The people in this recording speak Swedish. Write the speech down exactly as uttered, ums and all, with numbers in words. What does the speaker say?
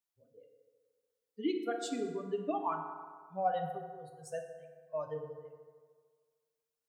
Drygt vart tjugonde barn har en funktionsnedsättning A D H D.